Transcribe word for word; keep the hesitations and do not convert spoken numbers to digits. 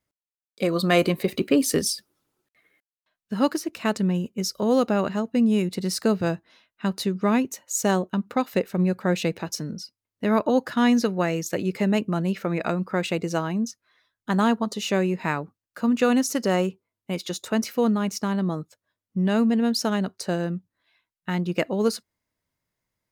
It was made in fifty pieces. The Huggers Academy is all about helping you to discover how to write, sell, and profit from your crochet patterns. There are all kinds of ways that you can make money from your own crochet designs, and I want to show you how. Come join us today, and it's just twenty-four dollars and ninety-nine cents a month, no minimum sign-up term, and you get all the